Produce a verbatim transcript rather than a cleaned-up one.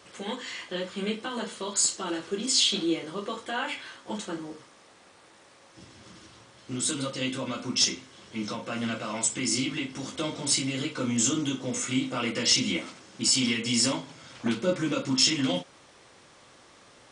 Point, réprimés par la force par la police chilienne. Reportage Antoine Roux. Nous sommes en territoire mapuche, une campagne en apparence paisible et pourtant considérée comme une zone de conflit par l'État chilien. Ici, il y a dix ans, le peuple mapuche longtemps